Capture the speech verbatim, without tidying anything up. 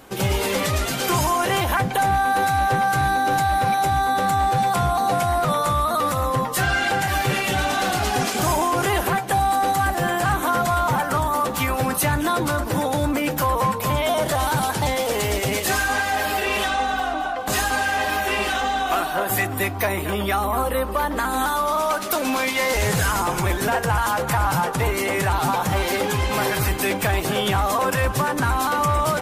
दूर हटो दूर हटो अल्लाह वालों, क्यों जन्म भूमि को घेरा है। जिद कहीं और बनाओ तुम, ये राम लला का डेरा है। मस्जिद कहीं और बनाओ